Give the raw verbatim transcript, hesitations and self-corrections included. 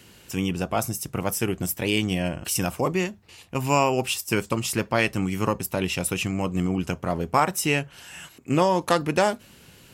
небезопасности провоцирует настроение ксенофобии в обществе, в том числе поэтому в Европе стали сейчас очень модными ультраправые партии. Но как бы да,